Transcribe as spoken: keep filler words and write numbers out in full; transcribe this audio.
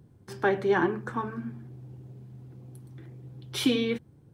bei dir ankommen, tief